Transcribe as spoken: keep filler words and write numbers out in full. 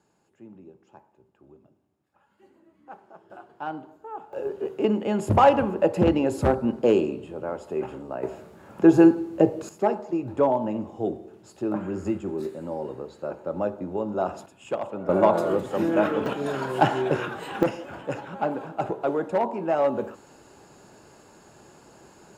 extremely attractive to women. And uh, in, in spite of attaining a certain age at our stage in life, there's a, a slightly dawning hope still residual in all of us that there might be one last shot in the locker of some kind. And, and we're talking now on the